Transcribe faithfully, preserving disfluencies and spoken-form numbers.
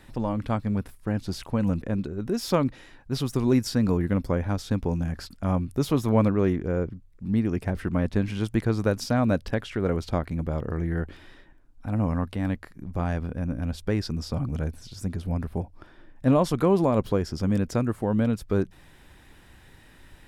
Along talking with Francis Quinlan, and uh, this song, this was the lead single. You're going to play How Simple next. Um, this was the one that really uh, immediately captured my attention just because of that sound, that texture that I was talking about earlier. I don't know, an organic vibe and, and a space in the song that I just think is wonderful. And it also goes a lot of places. I mean, it's under four minutes, but